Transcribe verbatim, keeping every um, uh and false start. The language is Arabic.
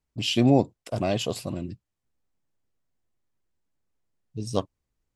مش ريموت، انا عايش اصلا النت. بالظبط.